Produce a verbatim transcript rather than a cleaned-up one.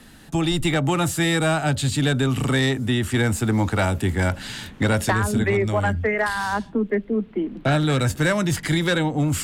Politica. Buonasera a Cecilia Del Re di Firenze Democratica, grazie Salve, di essere con noi. Buonasera a tutte e tutti. Allora, speriamo di scrivere un